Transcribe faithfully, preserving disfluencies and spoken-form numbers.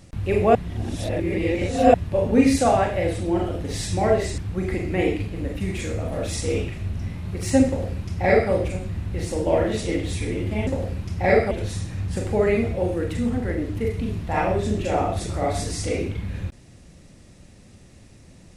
It was, but we saw it as one of the smartest we could make in the future of our state. It's simple. Agriculture is the largest industry in Canada. Agriculture is supporting over two hundred fifty thousand jobs across the state.